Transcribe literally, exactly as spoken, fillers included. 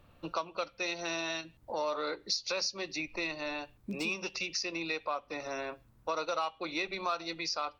कम करते हैं और स्ट्रेस में जीते हैं, नींद ठीक से नहीं ले पाते हैं, और अगर आपको ये बीमारियां भी साथ